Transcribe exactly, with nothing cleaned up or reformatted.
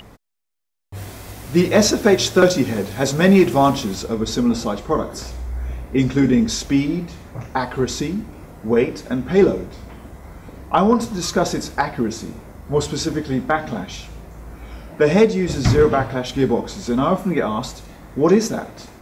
The S F H thirty head has many advantages over similar sized products, including speed, accuracy, weight and payload. I want to discuss its accuracy, more specifically backlash. The head uses zero backlash gearboxes, and I often get asked, what is that?